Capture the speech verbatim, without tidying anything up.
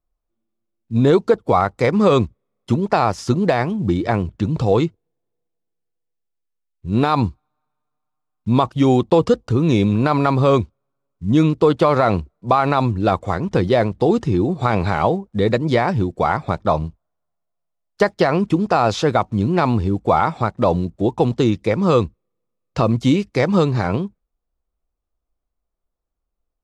Nếu kết quả kém hơn, chúng ta xứng đáng bị ăn trứng thối. năm. Mặc dù tôi thích thử nghiệm năm năm hơn, nhưng tôi cho rằng ba năm là khoảng thời gian tối thiểu hoàn hảo để đánh giá hiệu quả hoạt động. Chắc chắn chúng ta sẽ gặp những năm hiệu quả hoạt động của công ty kém hơn, thậm chí kém hơn hẳn.